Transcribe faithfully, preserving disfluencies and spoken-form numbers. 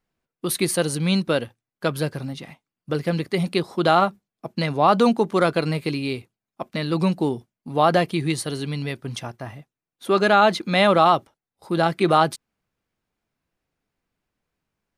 اس کی سرزمین پر قبضہ کرنے جائیں، بلکہ ہم دیکھتے ہیں کہ خدا اپنے وعدوں کو پورا کرنے کے لیے اپنے لوگوں کو وعدہ کی ہوئی سرزمین میں پہنچاتا ہے۔ سو اگر آج میں اور آپ خدا کی بات